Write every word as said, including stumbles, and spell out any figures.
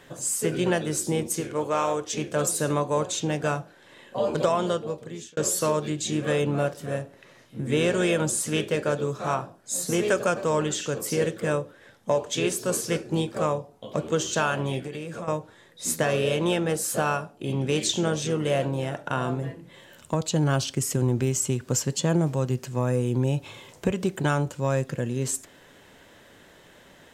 sedi na desnici Boga Očeta Vsemogočnega, od onod bo prišel soditi žive in mrtve. Verujem v Svetega Duha, Sveto katoliško cerkev, občestvo svetnikov, odpuščanje grehov, stajenje mesa in večno življenje. Amen. Oče naš, ki si v nebesih, posvečeno bodi tvoje ime, pridi k nam tvoje kraljestvo.